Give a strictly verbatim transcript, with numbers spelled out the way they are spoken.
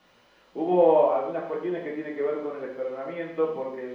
Hubo algunas cuestiones que tienen que ver con el escalonamiento, porque